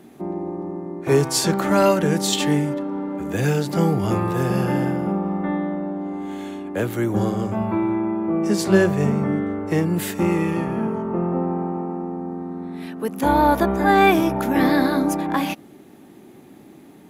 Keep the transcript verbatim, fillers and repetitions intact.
It's a crowded street, but there's no one there. Everyone is living in fear. With all the playgrounds, I